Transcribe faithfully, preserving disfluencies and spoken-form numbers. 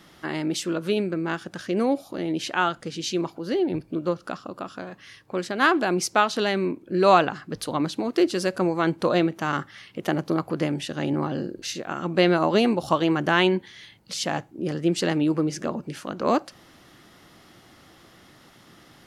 המשולבים במערכת החינוך נשאר כ-שישים אחוזים, עם תנודות ככה או ככה כל שנה, והמספר שלהם לא עלה בצורה משמעותית, שזה כמובן תואם את, ה, את הנתון הקודם שראינו על שהרבה מההורים בוחרים עדיין שהילדים שלהם יהיו במסגרות נפרדות.